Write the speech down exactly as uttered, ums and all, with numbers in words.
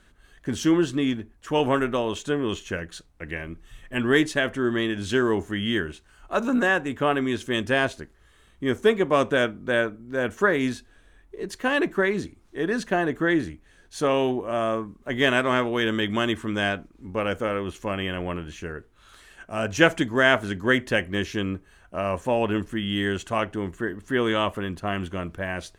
Consumers need twelve hundred dollars stimulus checks again, and rates have to remain at zero for years. Other than that, the economy is fantastic. You know, think about that that that phrase. It's kind of crazy. It is kind of crazy. So, uh, again, I don't have a way to make money from that, but I thought it was funny and I wanted to share it. Uh, Jeff DeGraff is a great technician. Uh, followed him for years, talked to him fairly often in times gone past.